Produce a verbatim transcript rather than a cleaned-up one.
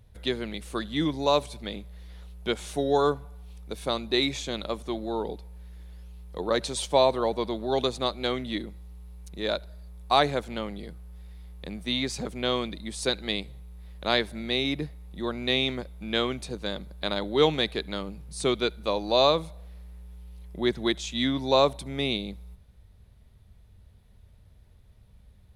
given me, for you loved me before the foundation of the world. O righteous Father, although the world has not known you, yet I have known you, and these have known that you sent me, and I have made your name known to them, and I will make it known, so that the love with which you loved me